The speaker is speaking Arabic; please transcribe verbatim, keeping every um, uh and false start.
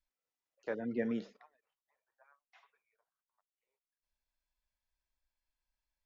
كلام جميل.